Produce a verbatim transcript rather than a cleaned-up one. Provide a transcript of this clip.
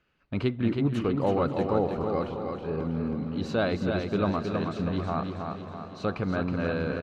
Man kan ikke blive kan utryg ikke over, at det går for godt. Øhm, især ikke, når det spiller materiale, som vi har. Så kan man... Øh,